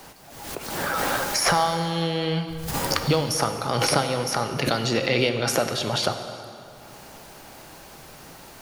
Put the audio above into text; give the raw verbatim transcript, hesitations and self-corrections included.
さんよんさんかさんよんさんって感じでゲームがスタートしました。